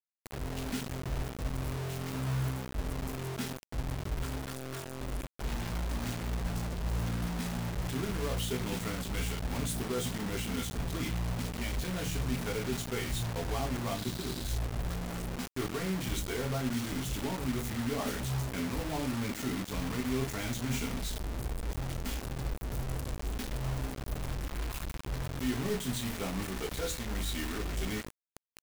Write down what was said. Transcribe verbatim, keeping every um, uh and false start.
To interrupt signal transmission once the rescue mission is complete, the antenna should be cut at its base while you're on the cruise. Your range is thereby reduced to only a few yards and no longer intrudes on radio transmissions. The emergency comes with a testing receiver which enables